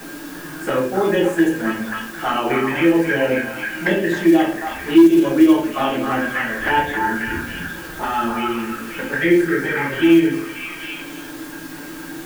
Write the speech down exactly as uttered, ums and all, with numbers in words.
So for this system, uh, we've been able to make the chute up using a wheel bottom line manufacturer. Uh, we, the producers have used